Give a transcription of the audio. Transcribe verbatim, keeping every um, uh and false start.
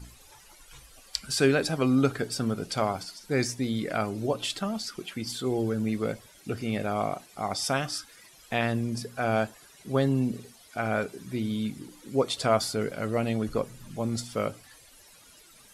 So let's have a look at some of the tasks. There's the uh, watch task, which we saw when we were looking at our, our S A S. And uh, when uh, the watch tasks are, are running, we've got ones for